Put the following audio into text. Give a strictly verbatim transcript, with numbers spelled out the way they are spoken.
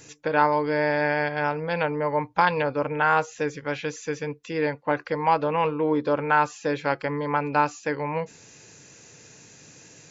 Speravo che almeno il mio compagno tornasse, si facesse sentire in qualche modo, non lui tornasse, cioè che mi mandasse comunque